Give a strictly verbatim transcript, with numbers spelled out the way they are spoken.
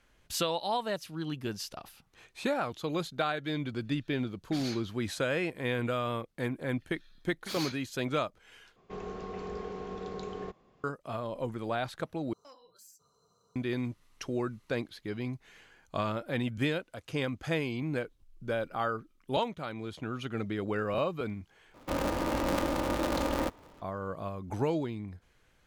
So all that's really good stuff. Yeah, so let's dive into the deep end of the pool, as we say, and uh, and and pick pick some of these things up. Uh, over the last couple of weeks, and in toward Thanksgiving, uh, an event, a campaign that that our longtime listeners are going to be aware of, and our uh, growing